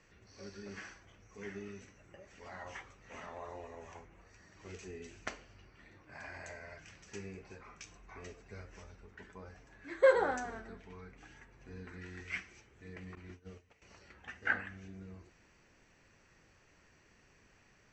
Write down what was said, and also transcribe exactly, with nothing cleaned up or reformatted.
hoodie, hoodie, wow, wow, wow, wow, wow, hoodie, ah, tita, tita, pato, papai, pato, papai, hoodie, hey, menino, hey, menino.